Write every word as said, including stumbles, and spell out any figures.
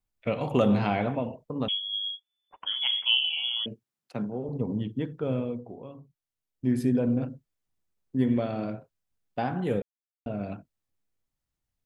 Rồi Auckland hài lắm không? Tức là thành phố nhộn nhịp nhất ờ, của New Zealand đó. Nhưng mà tám giờ là